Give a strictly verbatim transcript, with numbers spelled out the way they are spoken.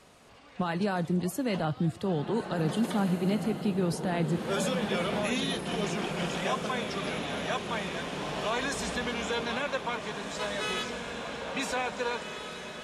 Vali Yardımcısı Vedat Müftüoğlu aracın sahibine tepki gösterdi. Özür diliyorum. İyi, özür diliyorum. Yapmayın çocuğum ya, yapmayın ya. Aile sistemin üzerine nerede park edilmiş sen yapıyorsun? Bir saattir